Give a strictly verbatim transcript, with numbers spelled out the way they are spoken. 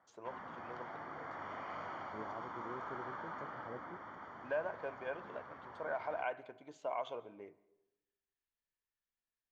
بس نطت في دماغي لحد دلوقتي. هي عرضوا ليه كده بنتين في الحلقات دي؟ لا لا كان بيعرضوا، لا كنت بتفرج على حلقة عادي، كانت بتيجي الساعة عشرة بالليل.